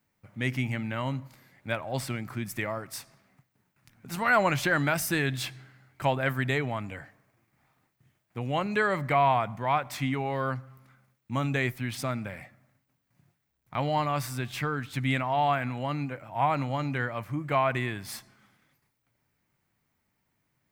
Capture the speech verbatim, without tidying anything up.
making him known, and that also includes the arts. But this morning I want to share a message called Everyday Wonder. The wonder of God brought to your Monday through Sunday. I want us as a church to be in awe and wonder, awe and wonder of who God is.